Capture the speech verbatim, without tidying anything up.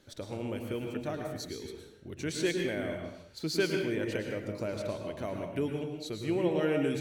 to hone my film photography skills, which are sick now. Specifically, I checked out the class taught by Kyle McDougall, so if you want to learn a new